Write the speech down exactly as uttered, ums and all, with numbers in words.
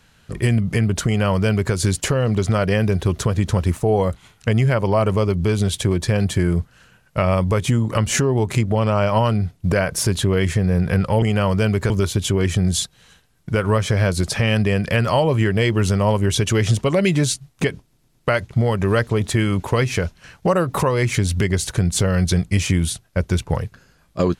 in in between now and then, because his term does not end until twenty twenty-four, and you have a lot of other business to attend to. Uh, but you, I'm sure, will keep one eye on that situation, and, and only now and then, because of the situations that Russia has its hand in, and all of your neighbors and all of your situations. But let me just get back more directly to Croatia. What are Croatia's biggest concerns and issues at this point? I would